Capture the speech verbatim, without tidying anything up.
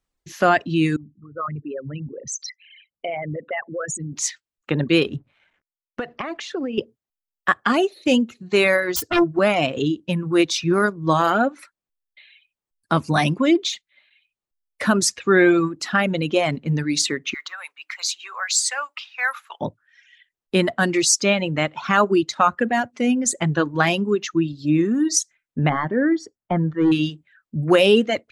thought you were going to be a linguist and that that wasn't going to be. But actually, I think there's a way in which your love of language comes through time and again in the research you're doing, because you are so careful in understanding that how we talk about things and the language we use matters, and the way that